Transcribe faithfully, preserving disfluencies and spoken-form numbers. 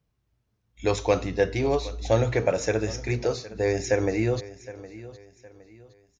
Los cuantitativos son los que para ser descritos deben ser medidos